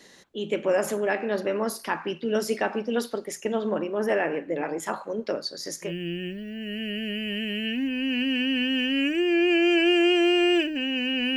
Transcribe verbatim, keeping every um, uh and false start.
y te puedo asegurar que nos vemos capítulos y capítulos porque es que nos morimos de la, de la risa juntos. O sea, es que...